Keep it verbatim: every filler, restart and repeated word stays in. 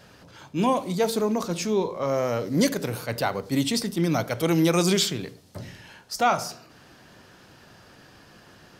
Но я все равно хочу э, некоторых хотя бы перечислить имена, которые мне разрешили. Стас.